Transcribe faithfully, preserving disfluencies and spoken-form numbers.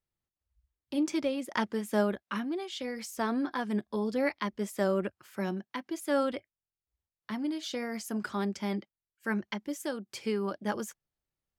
In today's episode, I'm going to share some of an older episode from episode, I'm going to share some content from episode two that was